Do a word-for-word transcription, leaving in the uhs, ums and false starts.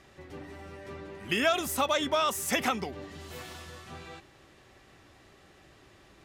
リアルサバイバーセカンド。